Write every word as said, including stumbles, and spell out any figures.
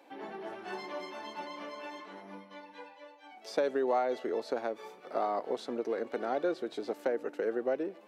Savoury wise, we also have uh, awesome little empanadas, which is a favourite for everybody.